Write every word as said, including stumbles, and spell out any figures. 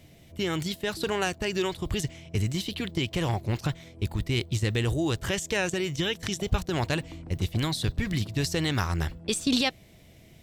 diffère selon la taille de l'entreprise et des difficultés qu'elle rencontre. Écoutez Isabelle Roux-Trescaz, elle est directrice départementale des finances publiques de Seine-et-Marne. Et s'il y a